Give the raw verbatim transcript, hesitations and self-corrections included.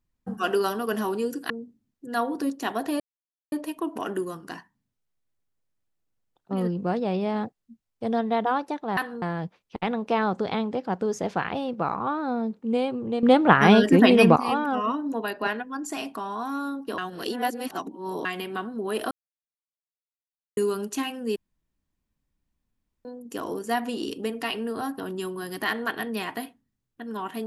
Không có đường đâu, còn hầu như thức ăn nấu tôi chả có thế thế có bỏ đường cả. Nên là Ừ, bởi vậy à, cho nên ra đó chắc là ăn à, khả năng cao là tôi ăn chắc là tôi sẽ phải bỏ ờ, nêm nêm nếm ờ, lại thì kiểu phải như là nêm bỏ thêm, có một vài quán nó vẫn sẽ có kiểu lòng Mỹ và với tổng vài nêm mắm muối ớt đường chanh gì, kiểu gia vị bên cạnh nữa, kiểu nhiều người người ta ăn mặn ăn nhạt đấy, ăn ngọt hay